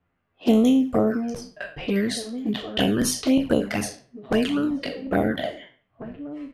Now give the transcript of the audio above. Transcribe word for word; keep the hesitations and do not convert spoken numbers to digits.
Healing Burdens appears in the Domesday Book as Huelum de Verde.